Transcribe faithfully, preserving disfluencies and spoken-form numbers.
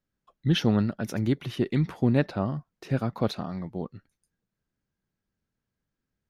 Mischungen als angebliche Impruneta Terracotta angeboten.